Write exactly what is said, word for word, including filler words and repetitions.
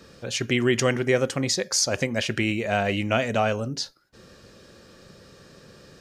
that should be rejoined with the other twenty-six. I think there should be a United Island.